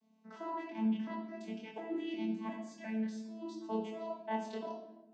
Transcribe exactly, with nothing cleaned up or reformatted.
Comic and comedy in the intense during the school's cultural festival.